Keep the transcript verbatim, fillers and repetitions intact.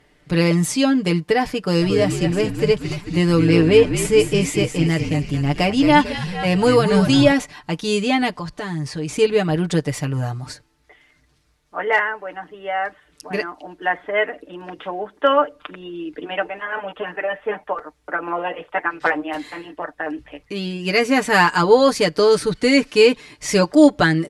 Prevención del tráfico de vida silvestre de W C S en Argentina. Karina, eh, muy buenos días. Aquí Diana Costanzo y Silvia Marucho te saludamos. Hola, buenos días. Bueno, un placer y mucho gusto. Y primero que nada, muchas gracias por promover esta campaña tan importante. Y gracias a, a vos y a todos ustedes que se ocupan